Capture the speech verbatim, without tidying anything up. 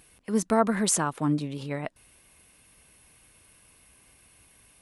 It was Barbara herself wanted you to hear it.